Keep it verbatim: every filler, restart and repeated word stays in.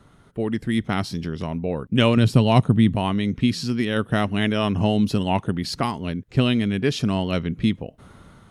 forty-three passengers on board. Known as the Lockerbie bombing, pieces of the aircraft landed on homes in Lockerbie, Scotland, killing an additional eleven people.